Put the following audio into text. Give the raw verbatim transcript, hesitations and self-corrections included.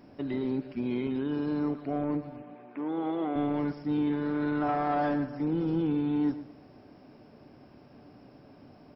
الملك القدوس العزيز